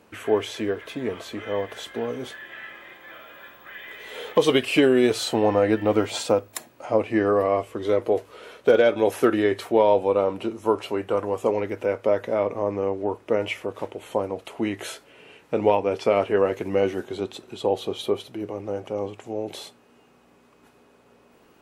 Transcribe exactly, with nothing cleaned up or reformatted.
before C R T and see how it displays. Also be curious when I get another set out here, uh, for example, that Admiral thirty-eight twelve, what I'm virtually done with. I want to get that back out on the workbench for a couple final tweaks. And while that's out here, I can measure, because it's, it's also supposed to be about nine thousand volts.